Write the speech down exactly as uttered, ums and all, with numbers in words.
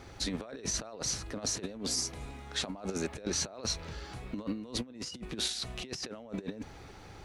em várias salas, que nós teremos chamadas de telesalas, no, nos municípios que serão aderentes